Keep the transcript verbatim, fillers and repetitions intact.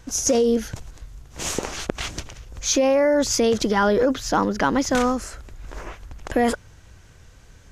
Save. Share, save to gallery. Oops, almost got myself. Press